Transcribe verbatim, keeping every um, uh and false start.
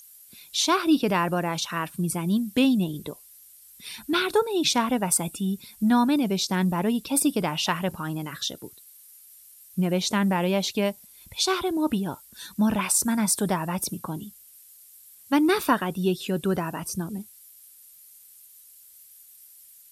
شهری که درباره‌اش حرف میزنیم بین این دو. مردم این شهر وسطی نامه نوشتن برای کسی که در شهر پایین نقشه بود. نوشتن برایش که به شهر ما بیا، ما رسما از تو دعوت میکنیم. و نه فقط یک یا دو دعوتنامه.